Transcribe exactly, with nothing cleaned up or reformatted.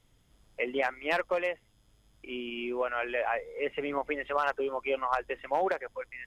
el día miércoles y bueno, el, ese mismo fin de semana tuvimos que irnos al T C Moura, que fue el fin de